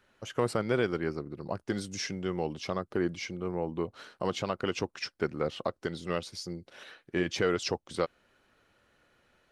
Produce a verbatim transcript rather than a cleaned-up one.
Başka mesela nereleri yazabilirim? Akdeniz'i düşündüğüm oldu. Çanakkale'yi düşündüğüm oldu. Ama Çanakkale çok küçük dediler. Akdeniz Üniversitesi'nin e, çevresi çok güzel.